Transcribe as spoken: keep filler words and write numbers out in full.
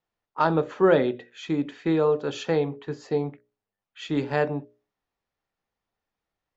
I'm afraid she'd feel ashamed to think she hadn't